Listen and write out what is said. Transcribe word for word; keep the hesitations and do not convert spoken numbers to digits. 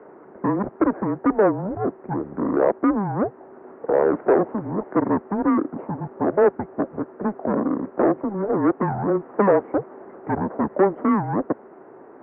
Este presidente Maduro tiende a pedir a Estados Unidos que retire su diplomático. Me explico, Estados Unidos había pedido un plazo que no fue concedido